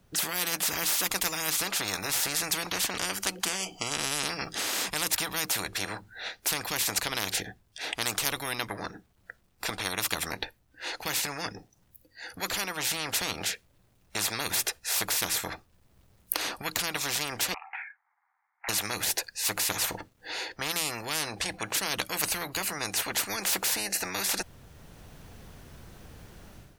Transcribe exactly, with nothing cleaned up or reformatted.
That's right, it's our second to last entry in this season's rendition of the game. And let's get right to it, people. Ten questions coming at you. And in category number one, comparative government. Question one. What kind of regime change is most successful? What kind of regime change is most successful? Meaning when people try to overthrow governments, which one succeeds the most of the